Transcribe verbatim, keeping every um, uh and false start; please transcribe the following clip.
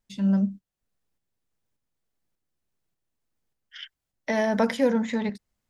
düşündüm. Ee, bakıyorum şöyle.